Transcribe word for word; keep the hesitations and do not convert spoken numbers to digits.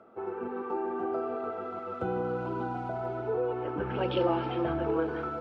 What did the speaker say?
It looks like you lost another one.